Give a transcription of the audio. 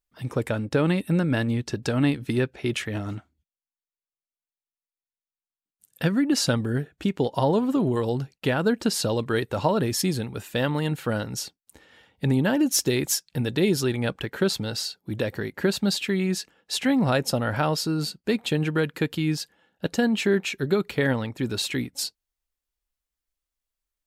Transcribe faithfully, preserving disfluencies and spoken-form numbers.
and click on Donate in the menu to donate via Patreon. Every December, people all over the world gather to celebrate the holiday season with family and friends. In the United States, in the days leading up to Christmas, we decorate Christmas trees, string lights on our houses, bake gingerbread cookies, attend church, or go caroling through the streets.